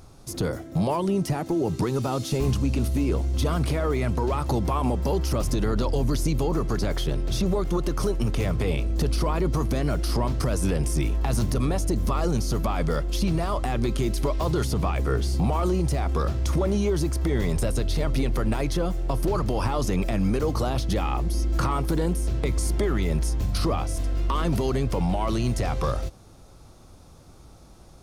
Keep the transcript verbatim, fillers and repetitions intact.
Marlene Tapper will bring about change we can feel. John Kerry and Barack Obama both trusted her to oversee voter protection. She worked with the Clinton campaign to try to prevent a Trump presidency. As a domestic violence survivor, she now advocates for other survivors. Marlene Tapper, twenty years experience as a champion for NYCHA, affordable housing, and middle-class jobs. Confidence, experience, trust. I'm voting for Marlene Tapper.